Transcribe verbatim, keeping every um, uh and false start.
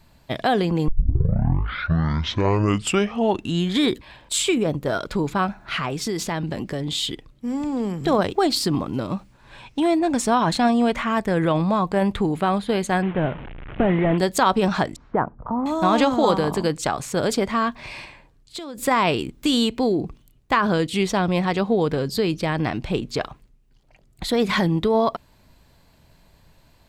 二零零雪山的最后一日，去远的土方还是山本耕史。嗯，对，为什么呢？因为那个时候好像因为他的容貌跟土方岁三的本人的照片很像，哦、然后就获得这个角色，而且他就在第一部大河剧上面，他就获得最佳男配角，所以很多